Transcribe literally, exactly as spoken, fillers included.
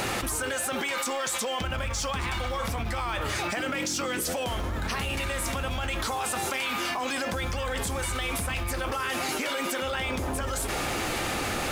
Sinless and be a tourist tour, and to make sure I have a word from God, and to make sure it's for him. I ain't in this for the money, cause, or fame, only to bring glory to his name. Sight to the blind, healing to the lame, tell us